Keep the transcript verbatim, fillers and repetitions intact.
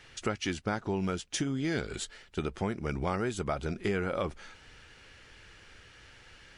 stretches back almost two years, to the point when worries about an era of